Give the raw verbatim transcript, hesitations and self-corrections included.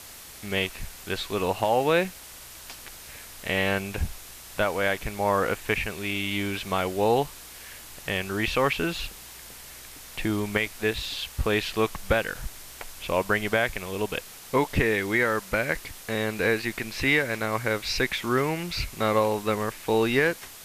make this little hallway, and that way I can more efficiently use my wool and resources to make this place look better. So I'll bring you back in a little bit. Okay, we are back, and as you can see, I now have six rooms. Not all of them are full yet,